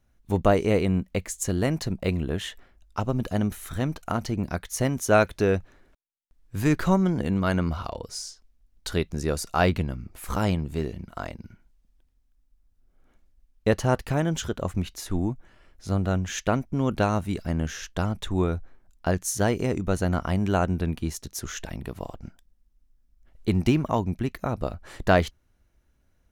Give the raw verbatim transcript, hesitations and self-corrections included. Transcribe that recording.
wobei er in exzellentem Englisch, aber mit einem fremdartigen Akzent sagte: »Willkommen in meinem Haus. Treten Sie aus eigenem, freien Willen ein.« Er tat keinen Schritt auf mich zu, sondern stand nur da wie eine Statue, als sei er über seiner einladenden Geste zu Stein geworden. In dem Augenblick aber, da ich